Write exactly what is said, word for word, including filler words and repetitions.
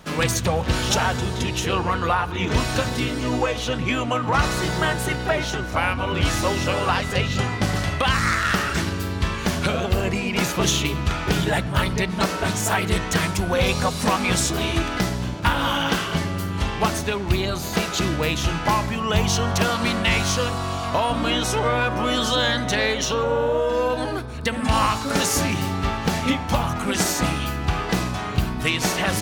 Restore childhood to children, livelihood continuation, human rights emancipation, family socialization. Bah! Herd it is for sheep. Be like-minded, not like-sided. Time to wake up from your sleep. Ah! What's the real situation? Population termination or misrepresentation? Democracy, hypocrisy. This has